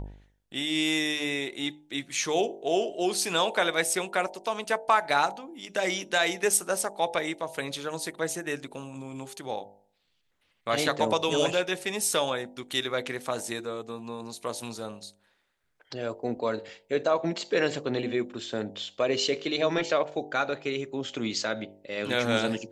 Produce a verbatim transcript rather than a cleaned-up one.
E, e, e show, ou, ou se não, cara, ele vai ser um cara totalmente apagado. E daí, daí dessa, dessa Copa aí pra frente, eu já não sei o que vai ser dele como no, no futebol. Eu É, acho que a Copa então, do eu Mundo é a acho, definição aí do que ele vai querer fazer do- do- no- nos próximos anos. é, eu concordo. Eu tava com muita esperança quando ele veio pro Santos. Parecia que ele realmente estava focado a querer reconstruir, sabe? É, os últimos Aham. anos de